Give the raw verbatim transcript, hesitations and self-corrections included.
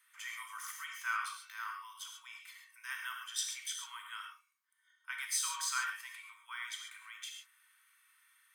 averaging over three thousand downloads a week, and that number just keeps going up. I get so excited thinking of ways we can reach you.